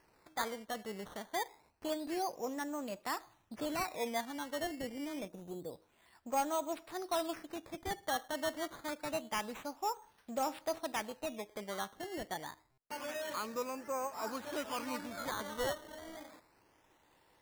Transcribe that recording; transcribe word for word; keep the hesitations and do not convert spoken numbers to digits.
তালুকদার ইউনূস সাহেব, কেন্দ্রীয় অন্যান্য নেতা, জেলা ও মহানগরের বিভিন্ন নেতৃবৃন্দ গণ অবস্থান কর্মসূচি থেকে তত্ত্বাবধায়ক সরকারের দাবি সহ দশ দফা দাবিতে বক্তব্য রাখেন নেতারা। আন্দোলন তো অবশ্যই কর্মসূচি আসবে,